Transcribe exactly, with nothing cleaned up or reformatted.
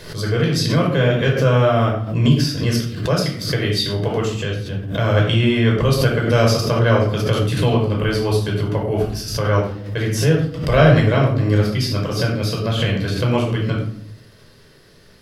Загорелись семерка — это микс нескольких пластиков, скорее всего, по большей части. И просто когда составлял, скажем, технолог на производстве этой упаковки составлял рецепт, правильно и грамотно не расписано процентное соотношение. То есть это может быть